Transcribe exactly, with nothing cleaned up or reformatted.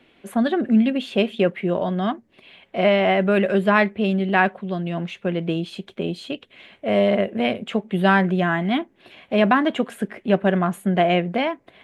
Sanırım ünlü bir şef yapıyor onu. Ee, böyle özel peynirler kullanıyormuş böyle değişik değişik. Ee, ve çok güzeldi yani. Ee, ben de çok sık yaparım aslında evde.